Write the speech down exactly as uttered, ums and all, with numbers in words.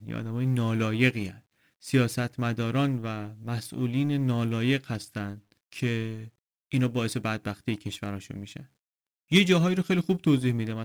یعنی آدمای نالایقی هستند. سیاستمداران و مسئولین نالایق هستند که اینا باعث بدبختی کشورشون میشن. یه جاهایی رو خیلی خوب توضیح میده.